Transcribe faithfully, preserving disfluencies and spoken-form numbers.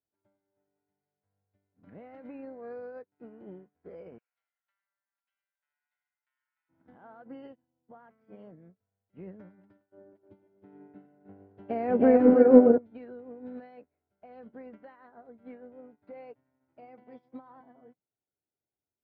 Maybe what you say, I'll be watching you. Every move you make, every vow you take, every smile